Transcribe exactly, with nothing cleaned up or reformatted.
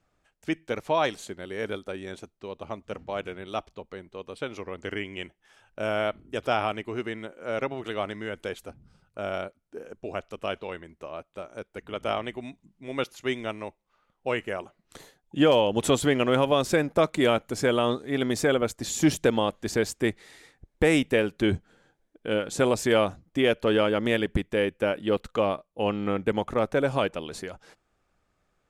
Twitter Filesin, eli edeltäjiensä tuota Hunter Bidenin laptopin tuota sensurointiringin. Ää, ja tämähän on niin kuin hyvin republikaanimyönteistä ää, puhetta tai toimintaa, että, että kyllä tämä on niin kuin mun mielestä swingannut oikealla. Joo, mutta se on swingannut ihan vaan sen takia, että siellä on ilmiselvästi systemaattisesti peitelty sellaisia tietoja ja mielipiteitä, jotka on demokraateille haitallisia.